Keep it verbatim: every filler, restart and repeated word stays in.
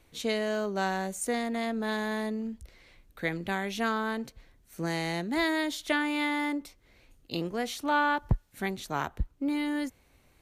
Chilla cinnamon, creme d'argent, Flemish giant, English slop, French slop, news.